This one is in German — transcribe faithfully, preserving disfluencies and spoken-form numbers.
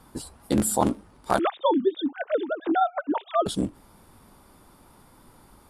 sich in von